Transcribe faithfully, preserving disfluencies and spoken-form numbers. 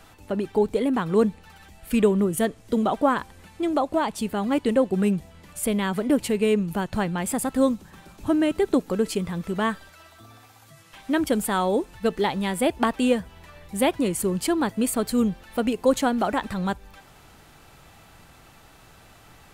và bị cô tiễn lên bảng luôn. Fido nổi giận tung bão quạ, nhưng bão quạ chỉ vào ngay tuyến đầu của mình. Senna vẫn được chơi game và thoải mái xả sát thương. Honme tiếp tục có được chiến thắng thứ ba. năm chấm sáu gặp lại nhà Z ba tia. Z nhảy xuống trước mặt Miss Fortune và bị cô cho ăn bão đạn thẳng mặt.